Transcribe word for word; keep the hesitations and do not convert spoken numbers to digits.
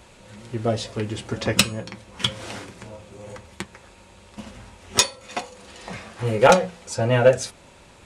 you're basically just protecting it. There you go. So now that's